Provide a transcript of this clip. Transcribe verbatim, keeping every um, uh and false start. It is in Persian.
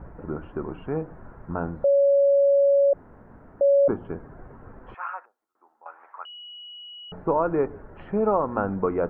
داشته باشه منظور بشه. چه هدفی دنبال میکنه؟ سواله چرا من باید